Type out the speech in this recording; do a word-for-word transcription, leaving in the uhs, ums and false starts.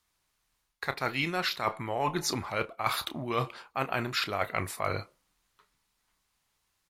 Katharina starb morgens um halb acht Uhr an einem Schlaganfall.